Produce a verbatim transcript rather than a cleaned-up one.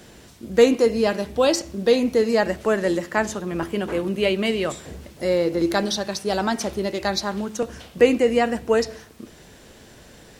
veinte días después, veinte días después del descanso, que me imagino que un día y medio eh, dedicándose a Castilla-La Mancha tiene que cansar mucho, veinte días después